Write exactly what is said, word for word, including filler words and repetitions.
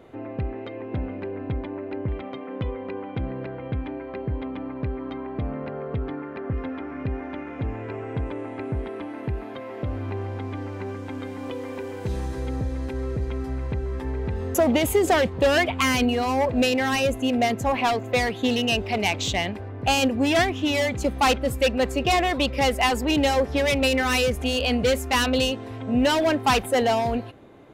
So this is our third annual Manor I S D Mental Health Fair Healing and Connection. And we are here to fight the stigma together because, as we know, here in Manor I S D, in this family, no one fights alone.